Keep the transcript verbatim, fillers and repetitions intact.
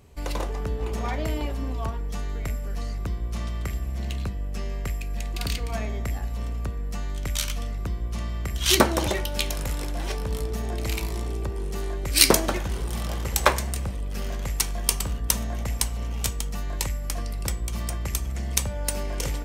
Why did I even launch screen first? Not sure why I did that.